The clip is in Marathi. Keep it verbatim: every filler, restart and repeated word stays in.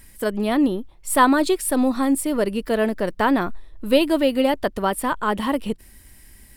तज्ञांनी सामाजिक समूहांचे वर्गीकरण करताना वेगवेगळ्या तत्वाचा आधार घेतला.